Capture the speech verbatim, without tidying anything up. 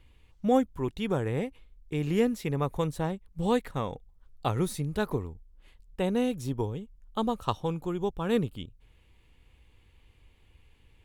মই প্ৰতিবাৰে "এলিয়েন" চিনেমাখন চাই ভয় খাওঁ আৰু চিন্তা কৰোঁ তেনে এক জীৱই আমাক শাসন কৰিব পাৰে নেকি।